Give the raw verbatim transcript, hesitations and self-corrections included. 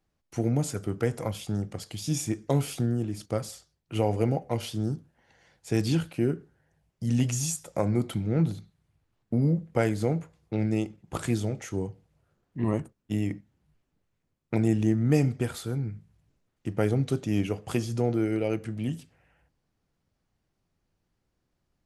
Pour moi, ça peut pas être infini, parce que si c'est infini l'espace, genre vraiment infini, ça veut dire que il existe un autre monde où, par exemple, on est présent, tu vois, Ouais. et on est les mêmes personnes. Et par exemple, toi, t'es genre président de la République,